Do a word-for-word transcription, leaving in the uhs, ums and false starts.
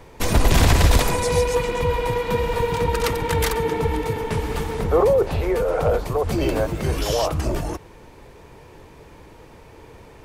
The road here has not been an easy one.